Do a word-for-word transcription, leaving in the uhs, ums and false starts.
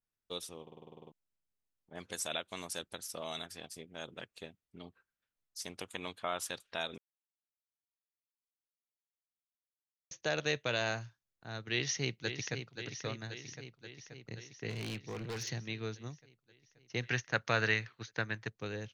o empezar a conocer personas y así, la verdad que no, siento que nunca va a ser tarde. Es tarde para abrirse y platicar con personas, este, y volverse amigos, ¿no? Siempre está padre justamente poder